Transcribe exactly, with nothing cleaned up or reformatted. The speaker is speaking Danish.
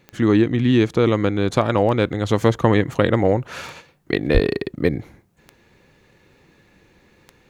flyver hjem i lige efter, eller man øh, tager en overnatning, og så først kommer hjem fredag morgen. Men, øh, men